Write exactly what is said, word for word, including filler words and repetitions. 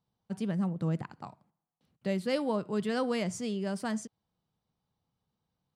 基本上我都会达到。对，所以我我觉得我也是一个算是